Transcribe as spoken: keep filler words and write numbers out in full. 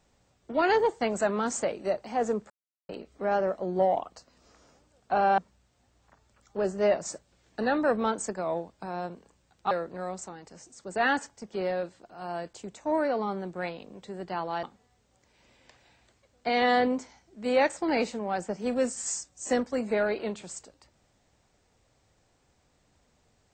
One of the things I must say that has impressed me rather a lot uh, was this. A number of months ago, um, other neuroscientists was asked to give a tutorial on the brain to the Dalai Lama. And the explanation was that he was simply very interested.